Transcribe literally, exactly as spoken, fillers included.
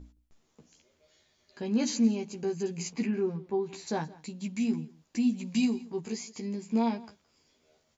конечно я тебя зарегистрирую полчаса ты дебил ты дебил вопросительный знак